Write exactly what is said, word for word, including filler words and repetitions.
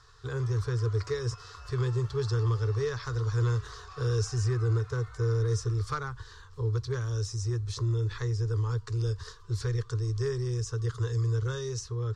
الأندية الفائزة بالكأس في مدينة وجدة المغربية. حاضر بحثنا سي زياد النتات رئيس الفرع، وبالطبيعة سي زياد باش نحيي زاد معاك الفريق الإداري صديقنا أمين الرئيس و